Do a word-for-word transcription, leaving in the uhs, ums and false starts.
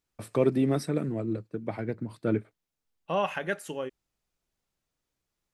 الافكار دي مثلا ولا بتبقى حاجات مختلفة؟ اه، حاجات صغيرة.